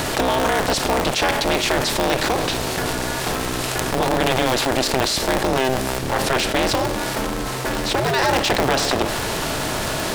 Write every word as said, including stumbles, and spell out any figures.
thermometer at this point to check to make sure it's fully cooked. And what we're going to do is we're just going to sprinkle in our fresh basil. So we're going to add a chicken breast to the